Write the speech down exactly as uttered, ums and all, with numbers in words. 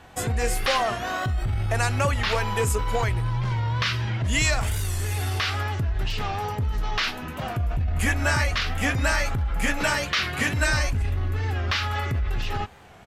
This far, and I know you wasn't disappointed. Yeah. Good night, good night, good night, good night.